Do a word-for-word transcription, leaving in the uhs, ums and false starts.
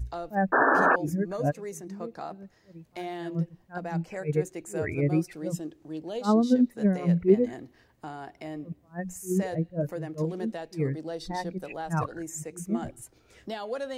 of people's most recent hookup and about characteristics of the most recent relationship that they had been in, uh, and said for them to limit that to a relationship that lasted at least six months. Now, what do they